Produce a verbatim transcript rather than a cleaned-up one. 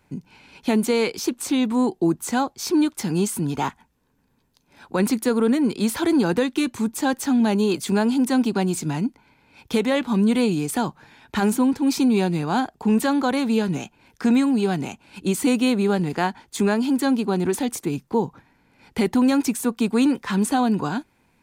현재 십칠 부 오 처 십육 청이 있습니다. 원칙적으로는 이 서른여덟 개 부처청만이 중앙행정기관이지만 개별 법률에 의해서 방송통신위원회와 공정거래위원회, 금융위원회, 이 세 개 위원회가 중앙행정기관으로 설치돼 있고 대통령 직속기구인 감사원과